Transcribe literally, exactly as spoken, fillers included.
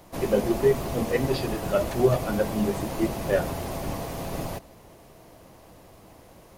Pädagogik und englische Literatur an der Universität Bern.